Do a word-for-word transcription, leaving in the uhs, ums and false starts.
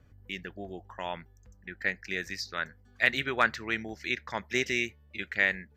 in the Google Chrome. You can clear this one, and if you want to remove it completely, you can